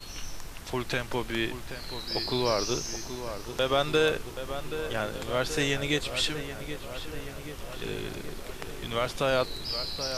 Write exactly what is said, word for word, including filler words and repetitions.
full tempo bir full tempo bir okul vardı. Okul vardı. Ve ben de ve ben de yani üniversiteye yeni geçmişim. Yeni geçmişim. Ee, üniversite hayat